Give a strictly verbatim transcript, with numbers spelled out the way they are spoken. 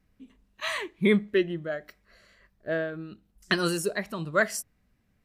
Geen piggyback. Um, en dan is ze zo echt aan het weg.